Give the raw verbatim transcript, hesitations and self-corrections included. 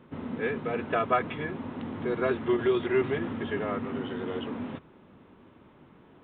eh, per tabac, terras velodrome, que será, no sé si será eso.